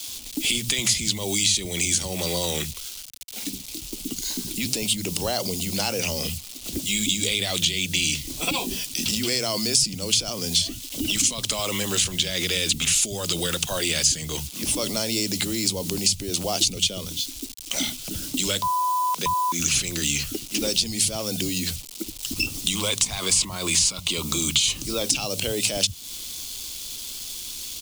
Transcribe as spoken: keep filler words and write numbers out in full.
He thinks he's Moesha when he's home alone. You think you the brat when you not at home. You you ate out J D. Oh. You ate out Missy, no challenge. You fucked all the members from Jagged Edge before the Where the Party At single. You fucked ninety-eight degrees while Britney Spears watched, no challenge. You let that finger you. You let Jimmy Fallon do you. You let Tavis Smiley suck your gooch. You let Tyler Perry cash